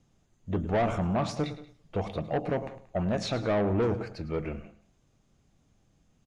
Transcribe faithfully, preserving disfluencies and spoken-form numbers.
De boargemaster docht in oprop om net sa gau lilk te wurden.